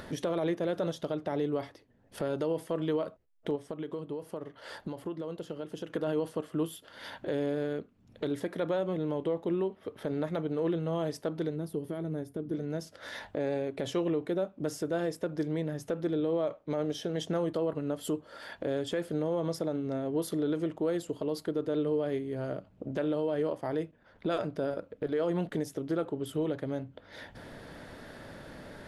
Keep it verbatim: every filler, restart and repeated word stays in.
بيشتغل عليه ثلاثة، انا اشتغلت عليه لوحدي. فده وفر لي وقت، وفر لي جهد، وفر. المفروض لو انت شغال في شركة ده هيوفر فلوس. آه، الفكرة بقى من الموضوع كله ف- في ان احنا بنقول ان هو هيستبدل الناس، وهو فعلا هيستبدل الناس آه، كشغل وكده. بس ده هيستبدل مين؟ هيستبدل اللي هو ما مش مش ناوي يطور من نفسه. آه، شايف ان هو مثلا وصل لليفل كويس وخلاص كده، ده اللي هو هي ده اللي هو هيقف عليه. لا، انت الاي اي ممكن يستبدلك وبسهولة كمان.